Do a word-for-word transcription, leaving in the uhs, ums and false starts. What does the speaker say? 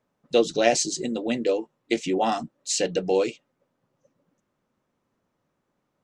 those glasses in the window, if you want, said the boy.